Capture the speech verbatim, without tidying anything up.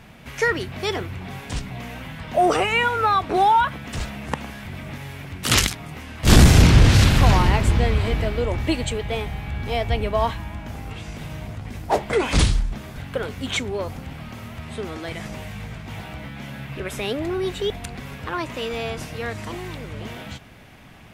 Kirby, hit him. Oh, hell no, boy! Oh, I accidentally hit that little Pikachu with that. Yeah, thank you, boy. Gonna eat you up sooner or later. You were saying, Luigi? How do I say this? You're kind of